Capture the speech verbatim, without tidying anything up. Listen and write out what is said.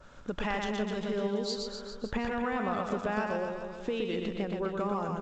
The pageant of the hills, the panorama of the battle, faded and were gone.